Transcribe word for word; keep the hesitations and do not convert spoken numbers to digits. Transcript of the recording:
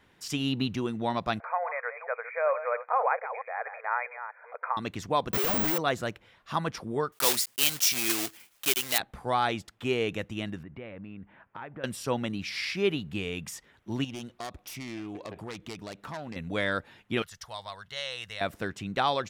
see me doing warm-up on Conan or these other shows. They're like, oh, I can do that. I mean, I'm a comic as well. But they don't realize, like, how much work goes into getting that prized gig at the end of the day. I mean, I've done so many shitty gigs leading up to a great gig like Conan, where, you know, it's a twelve-hour day, they have thirteen dollars